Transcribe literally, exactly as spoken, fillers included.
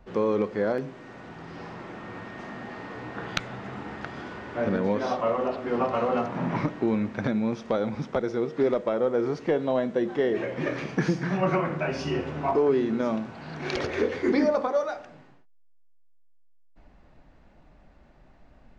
todo lo que hay. Tenemos pido la parola. Un, tenemos, podemos, parecemos pido la parola. Eso es que el noventa y qué. Es como noventa y siete. Uy, no. Pido la parola.